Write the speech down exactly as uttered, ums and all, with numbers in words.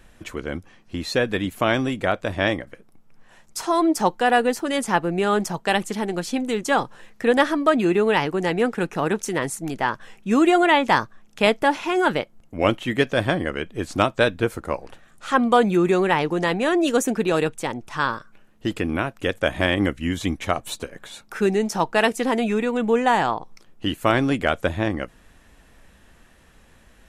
with him, he said that he finally got the hang of it. 처음 젓가락을 손에 잡으면 젓가락질 하는 것이 힘들죠? 그러나 한번 요령을 알고 나면 그렇게 어렵진 않습니다. 요령을 알다. Get the hang of it. Once you get the hang of it, it's not that difficult. 한번 요령을 알고 나면 이것은 그리 어렵지 않다. He cannot get the hang of using chopsticks. 그는 젓가락질 하는 요령을 몰라요. He finally got the hang of it.